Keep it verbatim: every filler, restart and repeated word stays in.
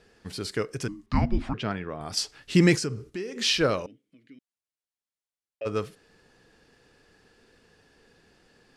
Francisco. It's a double for Johnny Ross. He makes a big show of the